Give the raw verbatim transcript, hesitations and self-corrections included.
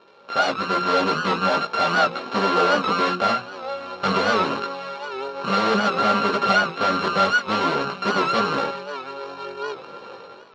Tragedy really did not come up till we went to be back, and behold, no one had come to the platform to best view to the assembly.